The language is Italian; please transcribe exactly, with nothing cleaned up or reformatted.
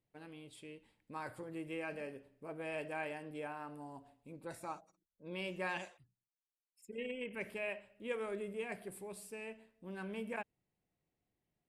con amici, ma con l'idea del vabbè, dai, andiamo in questa mega. Sì, perché io avevo l'idea che fosse una mega